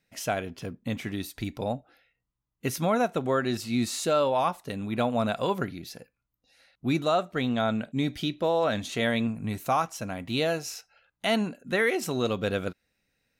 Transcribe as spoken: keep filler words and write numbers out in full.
excited to introduce people. It's more that the word is used so often, we don't want to overuse it. We love bringing on new people and sharing new thoughts and ideas. And there is a little bit of it.